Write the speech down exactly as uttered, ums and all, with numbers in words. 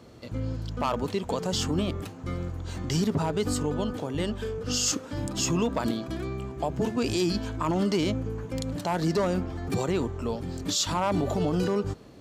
পার্বতীর কথা শুনে ধীরভাবে শ্রবণ করলেন সুলোপানি। অপূর্ব এই আনন্দে তার হৃদয় ভরে উঠল। সারা মুখমণ্ডল